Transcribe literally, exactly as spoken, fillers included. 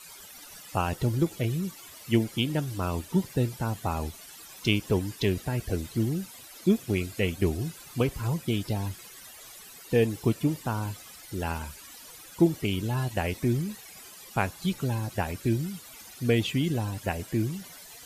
Và trong lúc ấy, dùng chỉ năm màu vuốt tên ta vào, trì tụng trừ tai thần chú, ước nguyện đầy đủ mới tháo dây ra. Tên của chúng ta là Cung Tỳ La Đại Tướng, Phạt Chiết La Đại Tướng, Mê Súy La Đại Tướng,